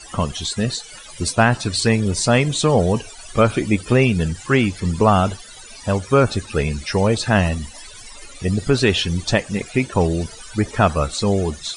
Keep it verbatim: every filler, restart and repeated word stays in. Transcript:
consciousness was that of seeing the same sword, perfectly clean and free from blood, held vertically in Troy's hand, in the position technically called recover swords.